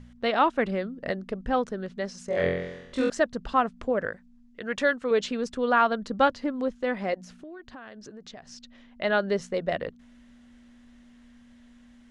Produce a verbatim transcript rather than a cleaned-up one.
They offered him, and compelled him if necessary, to accept a pot of porter, in return for which he was to allow them to butt him with their heads four times in the chest, and on this they betted.